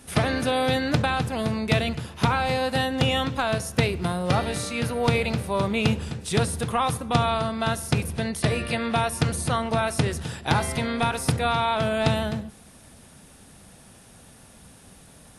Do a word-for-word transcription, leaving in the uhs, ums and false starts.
Friends are in the bathroom getting higher than the Empire State. My lover, she is waiting for me just across the bar. My seat's been taken by some sunglasses, asking about a scar. And